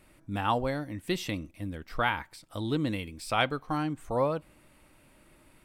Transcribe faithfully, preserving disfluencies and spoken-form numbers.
malware, and phishing in their tracks, eliminating cybercrime, fraud,